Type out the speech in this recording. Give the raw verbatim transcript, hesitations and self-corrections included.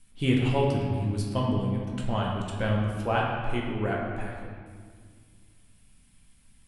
He had halted and he was fumbling at the twine which bound the flat, paper-wrapped packet.